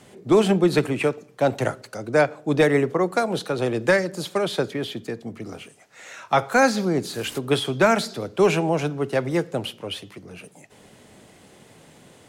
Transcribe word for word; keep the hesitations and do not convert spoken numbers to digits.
Должен быть заключен контракт, когда ударили по рукам и сказали, да, этот спрос соответствует этому предложению. Оказывается, что государство тоже может быть объектом спроса и предложения.